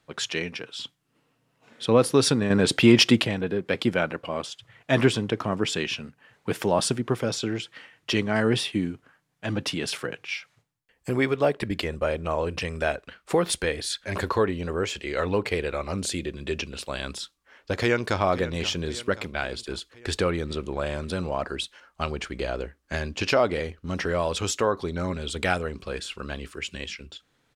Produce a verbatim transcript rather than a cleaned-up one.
exchanges. So let's listen in as PhD candidate Becky Vanderpost enters into conversation with philosophy professors Jing Iris Hu and Matthias Fritsch. And we would like to begin by acknowledging that Fourth Space and Concordia University are located on unceded indigenous lands. The Kayunkahaga Nation is recognized as custodians of the lands and waters on which we gather, and Tiohtià:ke, Montreal, is historically known as a gathering place for many First Nations.